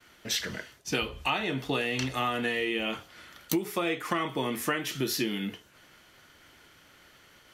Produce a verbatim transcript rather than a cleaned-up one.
instrument. So I am playing on a uh, Buffet Crampon French bassoon.